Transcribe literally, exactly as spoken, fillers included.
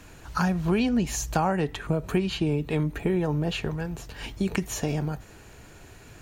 I've really started to appreciate imperial measurements. You could say I'm a